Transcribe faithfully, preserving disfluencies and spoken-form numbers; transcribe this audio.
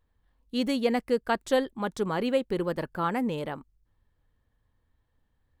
இது எனக்கு கற்றல் மற்றும் அறிவைப் பெறுவதற்கான நேரம்.